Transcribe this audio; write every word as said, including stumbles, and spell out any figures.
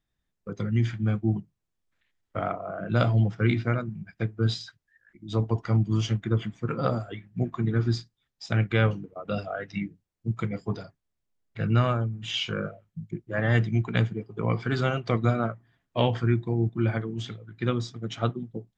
ثمانين في المية جول. فلا هم فريق فعلا محتاج بس يظبط كام بوزيشن كده في الفرقة، هي- ممكن ينافس السنة الجاية واللي بعدها عادي، ممكن ياخدها. لأنها مش يعني عادي، ممكن أي فريق ياخدها. هو فريق زي الإنتر ده، أنا أه فريق قوي وكل حاجة، وصل قبل كده بس ما كانش حد متوقع